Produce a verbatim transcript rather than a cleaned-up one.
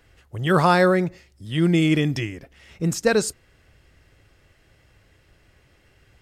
When you're hiring, you need Indeed. Instead of